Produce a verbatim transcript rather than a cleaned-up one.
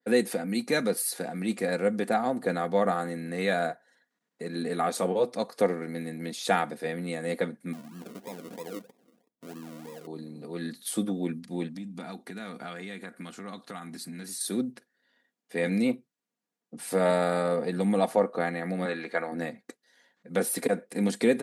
بدأت في أمريكا، بس في أمريكا الراب بتاعهم كان عبارة عن إن هي ال- العصابات أكتر من من الشعب، فاهمني؟ يعني هي كانت م- وال- والسود وال- والبيض بقى وكده، أو هي كانت مشهورة أكتر عند الناس السود، فاهمني؟ فاللي هم الأفارقة يعني عموما اللي كانوا هناك. بس كانت مشكلتها